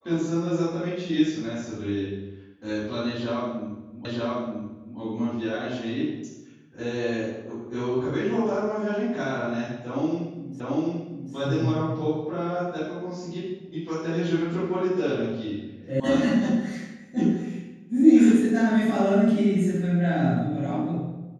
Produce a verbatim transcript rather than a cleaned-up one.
Pensando exatamente isso, né, sobre, eh, planejar um planejar um alguma viagem aí, eh, eu eu acabei de voltar de uma viagem cara, né, então então vai Sim. demorar um pouco pra até pra eu conseguir ir pra até a região metropolitana aqui, É. mas Sim, você você estava me falando que você foi pra foi pra Europa?